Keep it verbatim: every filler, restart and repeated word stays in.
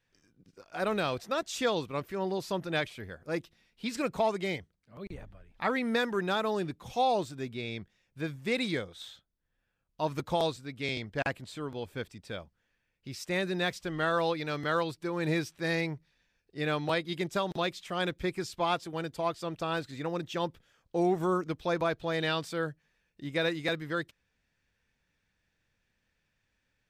I don't know. It's not chills, but I'm feeling a little something extra here. Like, he's going to call the game. Oh, yeah, buddy. I remember not only the calls of the game, the videos of the calls of the game back in Super Bowl fifty-two. He's standing next to Merrill. You know, Merrill's doing his thing. You know, Mike, you can tell Mike's trying to pick his spots and when to talk sometimes because you don't want to jump over the play-by-play announcer. You got to you got to be very